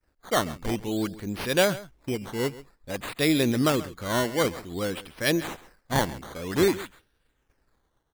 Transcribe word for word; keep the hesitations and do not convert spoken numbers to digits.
Some people would consider, he observed, that stealing the motor car was the worst offence, and so it is.